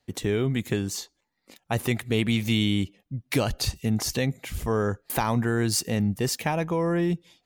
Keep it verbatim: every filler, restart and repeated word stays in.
too, because I think maybe the gut instinct for founders in this category